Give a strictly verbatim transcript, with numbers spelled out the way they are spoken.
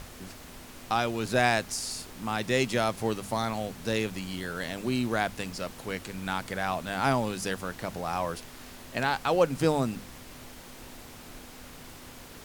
I was at my day job for the final day of the year, and we wrap things up quick and knock it out. And I only was there for a couple hours, and I, I wasn't feeling